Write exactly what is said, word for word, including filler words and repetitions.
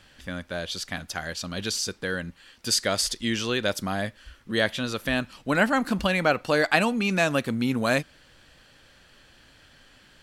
anything like that. It's just kind of tiresome. I just sit there in disgust. Usually that's my reaction as a fan. Whenever I'm complaining about a player, I don't mean that in like a mean way.